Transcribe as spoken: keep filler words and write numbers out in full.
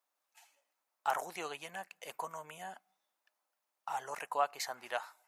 Argudio gehienak ekonomia alorrekoak izan dira.